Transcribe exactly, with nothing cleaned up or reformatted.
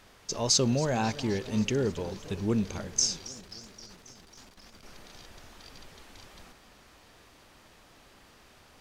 It's also more accurate and durable than wooden parts.